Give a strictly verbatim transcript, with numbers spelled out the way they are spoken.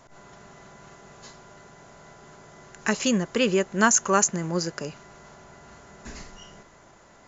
афина привет нас классной музыкой